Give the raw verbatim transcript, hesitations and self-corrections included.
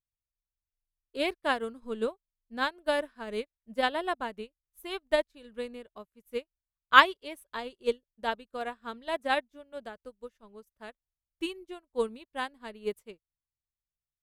এর কারণ হল নানগারহারের জালালাবাদে সেভ দ্য চিলড্রেনের অফিসে আইএসআইএল দাবি করা হামলা যার জন্য দাতব্য সংস্থার তিনজন কর্মী প্রাণ হারিয়েছে।